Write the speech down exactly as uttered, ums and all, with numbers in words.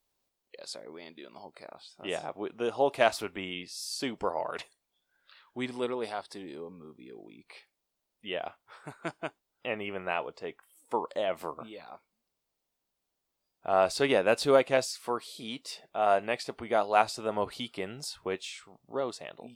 Yeah, sorry, we ain't doing the whole cast. That's... Yeah, we, the whole cast would be super hard. We'd literally have to do a movie a week. Yeah. And even that would take forever. Yeah. Uh, so yeah, that's who I cast for Heat. Uh, next up, we got Last of the Mohicans, which Rose handled.